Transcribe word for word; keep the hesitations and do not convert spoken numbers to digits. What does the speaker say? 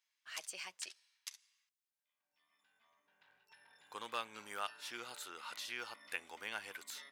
はちはち。この番組は周波数 はちじゅうはちてんごメガヘルツ